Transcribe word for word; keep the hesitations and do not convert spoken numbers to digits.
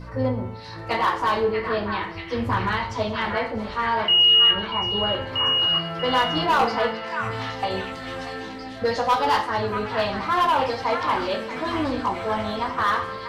ขึ้นกระดาษทรายยูรีเทนเนี่ยจึงสามารถใช้งานได้คุ้มค่าและมีแทนด้วยค่ะเวลาที่เราใช้โดยเฉพาะกระดาษทรายยูรีเทนถ้าเราจะใช้แผ่นเล็กครึ่งหนึ่งของตัวนี้นะคะ